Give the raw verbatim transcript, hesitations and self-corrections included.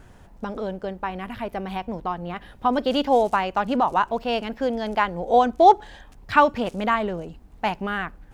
บังเอิญเกินไปนะถ้าใครจะมาแฮกหนูตอนนี้เพราะเมื่อกี้ที่โทรไปตอนที่บอกว่าโอเคงั้นคืนเงินกันหนูโอนปุ๊บเข้าเพจไม่ได้เลยแปลกมาก